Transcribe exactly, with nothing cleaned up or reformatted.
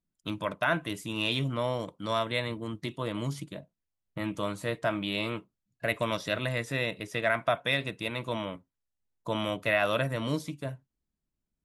importante. Sin ellos no, no habría ningún tipo de música. Entonces también reconocerles ese, ese gran papel que tienen como, como creadores de música